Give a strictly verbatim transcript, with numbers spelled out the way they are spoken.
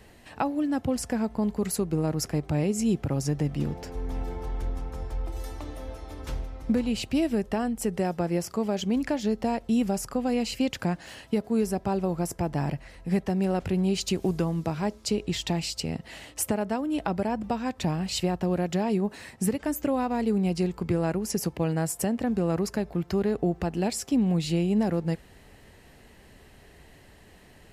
агульнапольскага конкурсу беларускай паэзіі і прозы дэбют. Былі śpiewy, танцы, ды абавязкова жменька жыта і васковая свечка, якую запальваў гаспадар. Гэта мела прынесці ў дом багацце і шчасце. Старадаўні абрад багача, свята ўраджаю, зрэканструавалі ў нядзельку беларусы супольна з Цэнтрам беларускай культуры ў Падляшскім музеі народнай